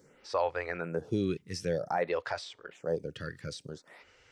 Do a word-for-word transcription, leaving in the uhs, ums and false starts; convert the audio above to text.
solving, and then the who is their ideal customers, right? Their target customers.